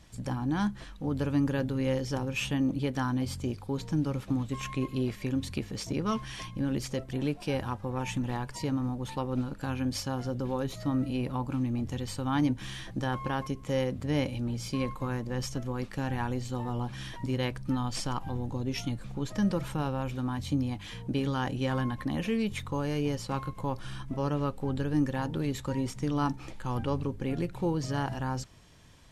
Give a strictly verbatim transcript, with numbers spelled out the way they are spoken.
dana. U Drvengradu je završen jedanaesti Kustendorf muzički i filmski festival. Imali ste prilike, a po vašim reakcijama mogu slobodno da kažem sa zadovoljstvom i ogromnim interesovanjem, da pratite dve emisije koje je dvesta dva realizovala direktno sa ovogodišnjeg Kustendorfa. Vaš domaćin je bila Jelena Knežević, koja je svakako boravak u Drvengradu iskoristila kao dobru priliku za razvoj